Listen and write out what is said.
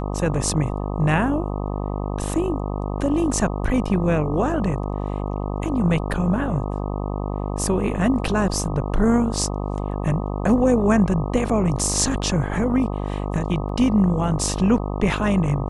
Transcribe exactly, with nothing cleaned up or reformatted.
said the smith. "Now, think the links are pretty well welded, and you may come out." So he unclasped the pearls, and away went the devil in such a hurry that he didn't once look behind him.